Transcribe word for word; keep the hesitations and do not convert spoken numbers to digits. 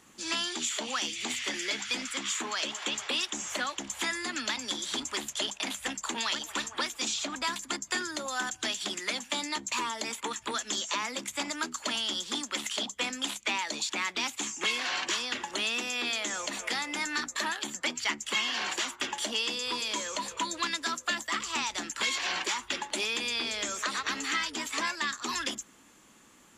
Named Troy, used to live in Detroit. Big dope, selling money, he was getting some coins. Was in shootouts with the law, but he lived in a palace. Bought me Alexander McQueen, he was keeping me stylish. Now that's real, real, real. Gun in my purse, bitch, I came just to kill. Who wanna go first? I had him pushing daffodils. I'm high as hell, I only